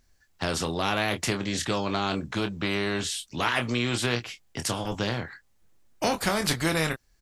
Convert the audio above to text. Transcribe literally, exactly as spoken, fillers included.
has a lot of activities going on, good beers, live music. It's all there. All kinds of good entertainment.